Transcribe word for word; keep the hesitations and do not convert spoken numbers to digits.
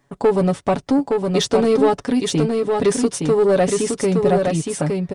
ковано в порту, ковано и что на его открытии, что на его открытии присутствовала российская императрица.